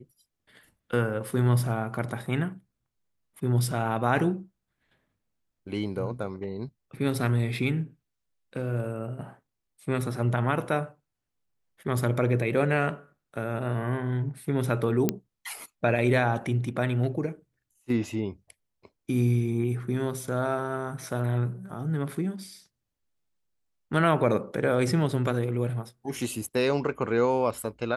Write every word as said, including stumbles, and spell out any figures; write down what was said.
Eh, fuimos a Cartagena, fuimos a Baru, Lindo también. fuimos a Medellín, eh, fuimos a Santa Marta, fuimos al Parque Tayrona, eh, fuimos a Tolú para ir a Tintipán y Múcura. Sí, sí. Y fuimos a San... ¿A dónde más fuimos? Bueno, no me acuerdo, pero hicimos un par de lugares más. Uy, hiciste un recorrido bastante